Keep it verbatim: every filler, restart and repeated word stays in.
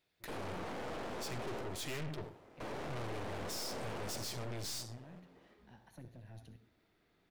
cinco por ciento de las decisiones